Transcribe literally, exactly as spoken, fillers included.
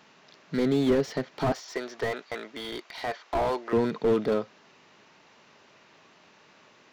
Many years have passed since then and we have all grown older.